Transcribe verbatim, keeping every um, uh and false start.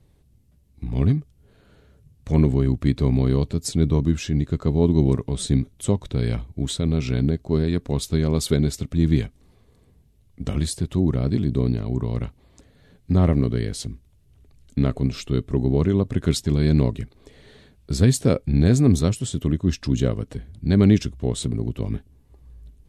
Molim? Ponovo je upitao moj otac, ne dobivši nikakav odgovor osim coktaja usana žene koja je postajala sve nestrpljivija. Da li ste to uradili, donja Aurora? Naravno da jesam. Nakon što je progovorila, prekrstila je noge. Zaista ne znam zašto se toliko iščuđavate. Nema ničeg posebnog u tome.